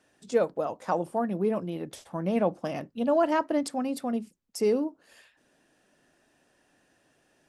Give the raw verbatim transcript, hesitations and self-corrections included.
Joke, well, California, we don't need a tornado plan. You know what happened in twenty twenty-two?